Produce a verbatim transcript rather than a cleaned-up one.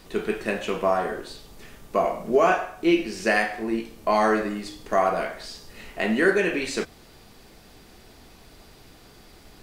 to potential buyers. But what exactly are these products? And you're going to be surprised.